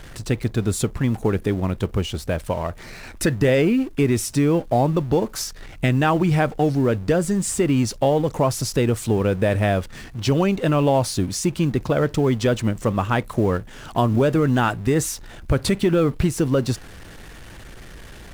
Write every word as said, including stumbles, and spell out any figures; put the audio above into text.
to take it to the Supreme Court if they wanted to push us that far. Today, it is still on the books, and now we have over a dozen cities all across the state of Florida that have joined in a lawsuit seeking declaratory judgment from the High Court on whether or not this particular piece of legislation